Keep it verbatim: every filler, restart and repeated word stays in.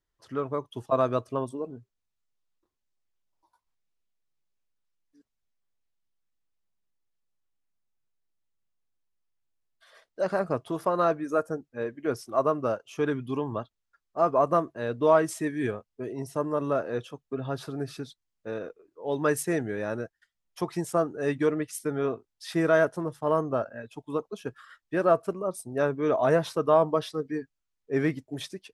Hatırlıyorum kanka. Tufan abi hatırlamaz olur mu? Ya kanka Tufan abi zaten e, biliyorsun adam da şöyle bir durum var. Abi adam e, doğayı seviyor. Böyle insanlarla e, çok böyle haşır neşir e, olmayı sevmiyor. Yani çok insan e, görmek istemiyor. Şehir hayatını falan da e, çok uzaklaşıyor. Bir ara hatırlarsın yani böyle Ayaş'la dağın başına bir eve gitmiştik.